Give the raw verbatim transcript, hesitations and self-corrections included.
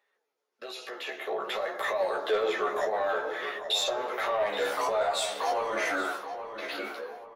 This particular type collar does require some kind of clasp closure to keep it.